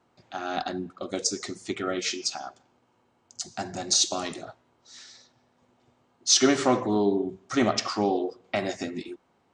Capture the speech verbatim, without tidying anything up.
uh, and I'll go to the Configuration tab, and then Spider. Screaming Frog will pretty much crawl anything that you